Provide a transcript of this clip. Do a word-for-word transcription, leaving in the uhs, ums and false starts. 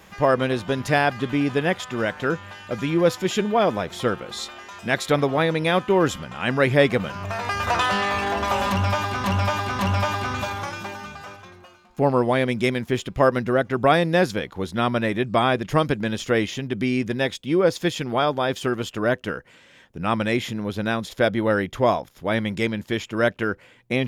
Department has been tabbed to be the next director of the U S Fish and Wildlife Service. Next on the Wyoming Outdoorsman, I'm Ray Hageman. Former Wyoming Game and Fish Department Director Brian Nesvik was nominated by the Trump administration to be the next U S Fish and Wildlife Service director. The nomination was announced February twelfth. Wyoming Game and Fish Director Andrew